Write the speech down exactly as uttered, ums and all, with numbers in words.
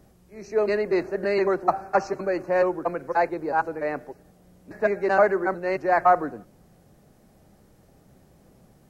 You show me any bits of name worth washing somebody's head over somebody before I give you a thousand examples. Next time you get hard to remember the name Jack Arberton.